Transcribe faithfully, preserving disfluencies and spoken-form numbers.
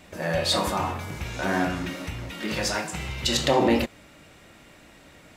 uh, so far, um, because I just don't make